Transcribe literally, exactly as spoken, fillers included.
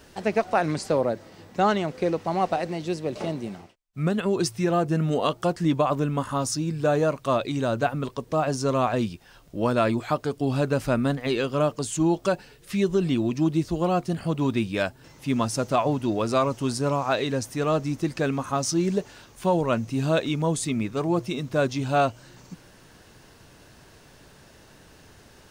عندك اقطع المستورد، ثاني يوم كيلو طماطة عندنا يجوز ب ألفين دينار. منع استيراد مؤقت لبعض المحاصيل لا يرقى إلى دعم القطاع الزراعي ولا يحقق هدف منع إغراق السوق في ظل وجود ثغرات حدودية، فيما ستعود وزارة الزراعة إلى استيراد تلك المحاصيل فور انتهاء موسم ذروة إنتاجها